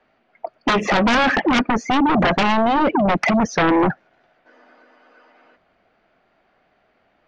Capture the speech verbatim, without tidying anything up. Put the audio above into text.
Il s'avère impossible de réunir une telle somme.